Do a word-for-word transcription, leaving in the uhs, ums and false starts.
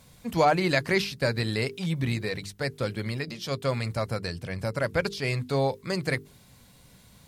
La crescita delle ibride rispetto al duemiladiciotto è aumentata del trentatré per cento, mentre